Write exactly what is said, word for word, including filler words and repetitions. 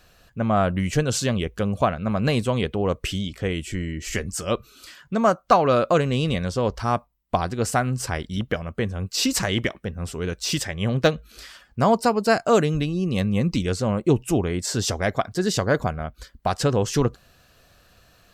那么铝圈的式样也更换了，那么内装也多了皮椅可以去选择。那么到了二零零一年的时候，它把这个三彩仪表呢变成七彩仪表，变成所谓的七彩霓虹灯。然后差不多在二零零一年年底的时候呢，又做了一次小改款，这次小改款呢把车头修了